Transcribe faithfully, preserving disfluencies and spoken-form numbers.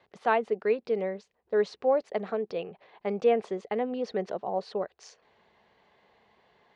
Besides the great dinners, there were sports and hunting, and dances and amusements of all sorts.